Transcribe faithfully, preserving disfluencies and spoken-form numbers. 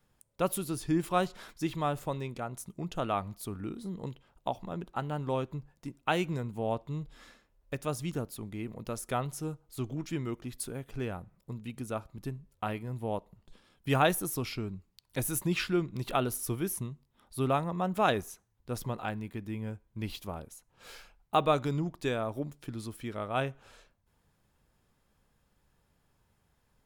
Dazu ist es hilfreich, sich mal von den ganzen Unterlagen zu lösen und auch mal mit anderen Leuten den eigenen Worten etwas wiederzugeben und das Ganze so gut wie möglich zu erklären. Und wie gesagt, mit den eigenen Worten. Wie heißt es so schön? Es ist nicht schlimm, nicht alles zu wissen, solange man weiß, dass man einige Dinge nicht weiß. Aber genug der Rumpfphilosophiererei.